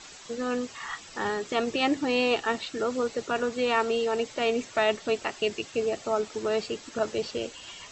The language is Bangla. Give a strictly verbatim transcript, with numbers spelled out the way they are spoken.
একজন চ্যাম্পিয়ন হয়ে আসলো বলতে পারো যে আমি অনেকটা ইন্সপায়ার্ড হই তাকে দেখে যে এত অল্প বয়সে কীভাবে সে